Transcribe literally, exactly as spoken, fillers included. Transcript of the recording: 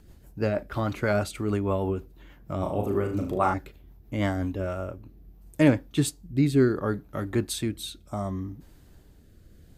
that contrast really well with uh, all the red and the black. And uh, anyway, just these are, are, are good suits. Um,